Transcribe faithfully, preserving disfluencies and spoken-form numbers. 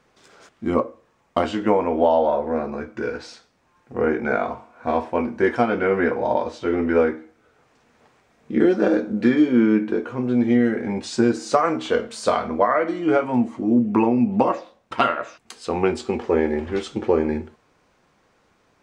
You know, I should go on a Wawa run like this right now. How funny. They kind of know me at Wawa, so they're going to be like, you're that dude that comes in here and says, Sanchez, son, why do you have a full-blown bus pass? Someone's complaining. Who's complaining?